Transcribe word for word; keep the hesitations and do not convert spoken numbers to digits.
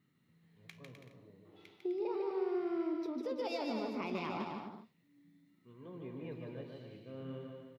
呀，煮这个要什么材料啊？你弄点面粉的起的，